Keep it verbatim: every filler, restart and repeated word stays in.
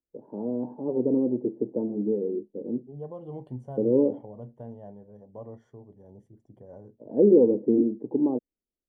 ه- هاخد انا مادة السيفتي اعمل بيها ايه، فاهم؟ هي برضه ممكن فاللي تساعدك في هو حوارات تانية يعني بره الشغل، يعني سيفتي ك... ايوه، بس تكون مع